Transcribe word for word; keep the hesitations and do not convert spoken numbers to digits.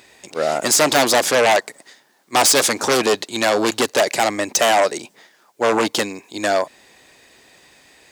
Right. And sometimes I feel like, myself included, you know, we get that kind of mentality where we can, you know,